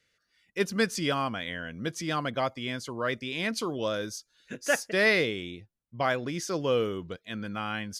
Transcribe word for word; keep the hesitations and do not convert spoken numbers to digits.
It's Mitsuyama, Aaron. Mitsuyama got the answer right. The answer was Stay by Lisa Loeb and the Nine